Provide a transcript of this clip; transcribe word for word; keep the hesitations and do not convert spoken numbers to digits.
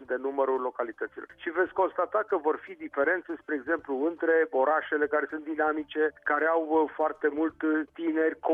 de numărul localităților. Și veți constata că vor fi diferențe, spre exemplu, între orașele care sunt dinamice, care au foarte mult tineri,